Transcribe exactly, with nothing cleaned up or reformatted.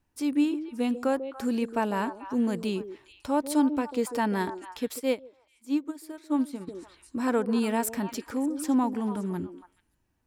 चिबि वेंकट धुलिपालाआ बुङो दि थट्स अन पाकिस्तानआ खेबसे जि बोसोर समसिम भारतनि राजखान्थिखौ सोमावग्लुंदोंमोन।